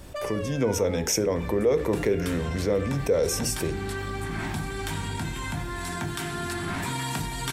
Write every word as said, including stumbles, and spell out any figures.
mercredi dans un excellent colloque auquel je vous invite à assister.